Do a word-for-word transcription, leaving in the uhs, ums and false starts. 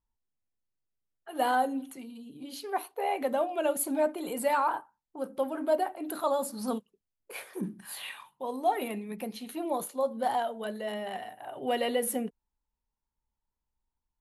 لا انت مش محتاجة، ده هم لو سمعت الإذاعة والطابور بدأ انت خلاص وصلت. والله يعني ما كانش فيه مواصلات بقى ولا ولا لازم.